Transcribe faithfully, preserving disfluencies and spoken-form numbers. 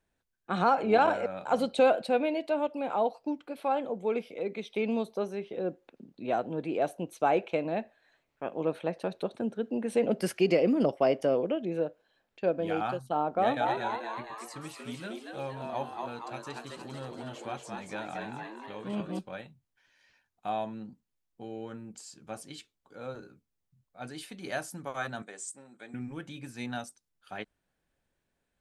Aha, ja, äh, Oder also Ter Terminator hat mir auch gut gefallen, obwohl ich äh, gestehen muss, dass ich äh, ja nur die ersten zwei kenne. Oder vielleicht habe ich doch den dritten gesehen. Und das geht ja immer noch weiter, oder? Diese ja, ja, Terminator-Saga. ja, da gibt es ziemlich viele. Ähm, auch äh, tatsächlich ohne, ohne Schwarzenegger einen, glaube ich, oder Mhm. zwei. Ähm, und was ich, äh, also ich finde die ersten beiden am besten. Wenn du nur die gesehen hast, reicht.